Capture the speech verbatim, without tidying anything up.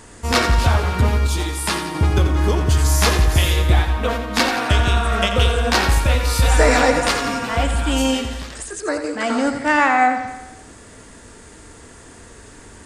Say hi to Steve. Hi, Steve. This is my new my car. My new car.